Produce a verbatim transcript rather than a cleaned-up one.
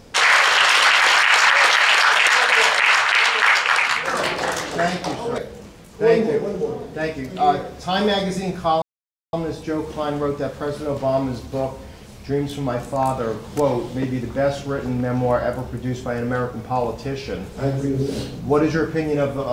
Thank you, sir. Thank you. Thank you. Uh, Time Magazine columnist Joe Klein wrote that President Obama's book, Dreams from My Father, quote, may be the best written memoir ever produced by an American politician. I agree with that. What is your opinion of uh,